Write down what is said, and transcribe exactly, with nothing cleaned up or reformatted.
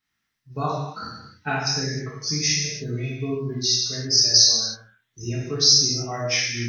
Buck, after the completion of the Rainbow Bridge's predecessor, the Upper Steel Arch Bridge.